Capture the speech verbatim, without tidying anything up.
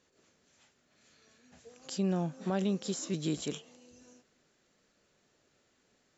кино маленький свидетель